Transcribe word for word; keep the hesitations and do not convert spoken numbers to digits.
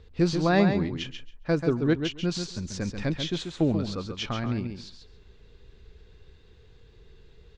His language has the richness and sententious fullness of the Chinese.